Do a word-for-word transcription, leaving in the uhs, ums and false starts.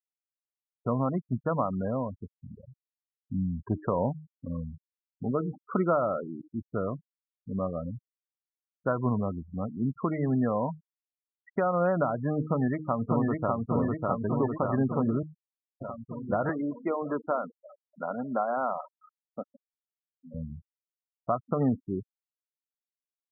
경험이 진짜 많네요. 좋습니다. 음 그쵸. 어 뭔가 좀 스토리가 이 있어요, 음악 안에. 짧은 음악이지만 인토리님은요. 피아노의 낮은 선율이 감성으로 감성으로 감성으로 높아지는 선율은 나를 일깨운 듯한 나는 나야. 네. 박성윤 씨.